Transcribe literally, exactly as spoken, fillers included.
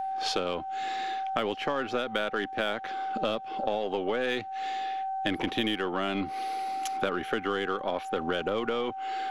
So I will charge that battery pack up all the way and continue to run that refrigerator off the Red Odo